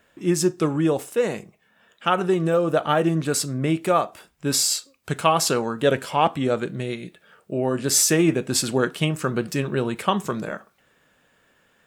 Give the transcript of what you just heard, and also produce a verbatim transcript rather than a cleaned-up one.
Is it the real thing? How do they know that I didn't just make up this Picasso or get a copy of it made or just say that this is where it came from but didn't really come from there?